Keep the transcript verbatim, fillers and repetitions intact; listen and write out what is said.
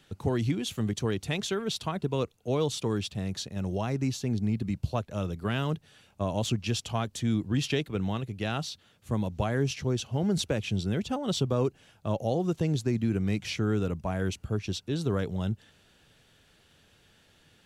Corey Hughes from Victoria Tank Service talked about oil storage tanks and why these things need to be plucked out of the ground. Uh, also just talked to Reese Jacob and Monica Gass from a Buyer's Choice Home Inspections, and they're telling us about uh, all of the things they do to make sure that a buyer's purchase is the right one.